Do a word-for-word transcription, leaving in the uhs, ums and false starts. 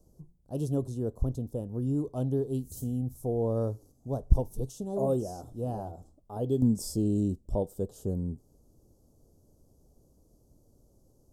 I just know because you're a Quentin fan. Were you under eighteen for, what, Pulp Fiction? I oh, yeah, yeah. Yeah. I didn't see Pulp Fiction